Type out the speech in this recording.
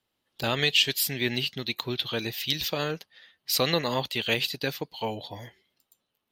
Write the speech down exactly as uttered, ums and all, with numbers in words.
Damit schützen wir nicht nur die kulturelle Vielfalt, sondern auch die Rechte der Verbraucher.